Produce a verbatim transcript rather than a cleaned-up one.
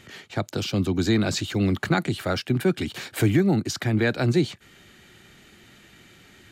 Ich habe das schon so gesehen, als ich jung und knackig war. Stimmt wirklich. Verjüngung ist kein Wert an sich.